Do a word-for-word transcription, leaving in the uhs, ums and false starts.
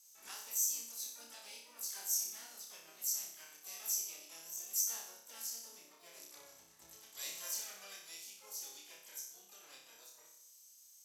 Más de ciento cincuenta vehículos calcinados permanecen en carreteras y vialidades del estado tras el domingo violento. La inflación anual en México se ubica en tres punto noventa y dos por ciento.